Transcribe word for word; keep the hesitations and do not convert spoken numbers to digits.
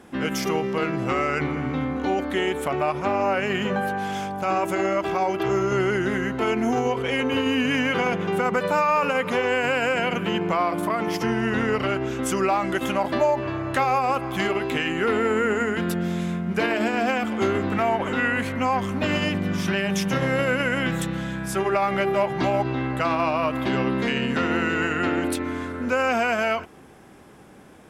Het stoppen hun ook keet van de heid. Daarvoor houdt eupen hoog in ieren. Verbetaal ik her die paar frank sturen. Zolang het nog mokka Turkije uit. Der eup nou euch nog niet slecht uit. Zolang het nog mokka Turkije uit. Der